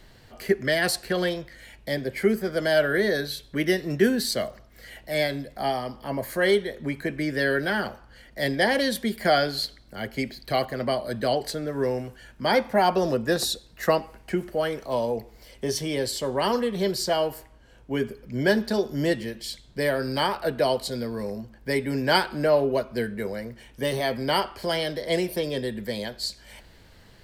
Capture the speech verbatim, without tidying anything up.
mass killing, and the truth of the matter is we didn't do so. And um, I'm afraid we could be there now. And that is because, I keep talking about adults in the room, my problem with this Trump two point oh is he has surrounded himself with mental midgets. They are not adults in the room. They do not know what they're doing. They have not planned anything in advance.